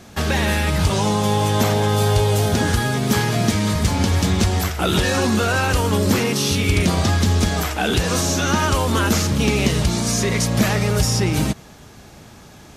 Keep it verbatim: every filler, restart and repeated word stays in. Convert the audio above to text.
Back home, a little mud on the windshield, a little sun on my skin, six pack in the seat.